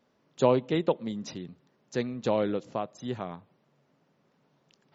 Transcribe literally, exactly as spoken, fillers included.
在基督面前正在律法之下。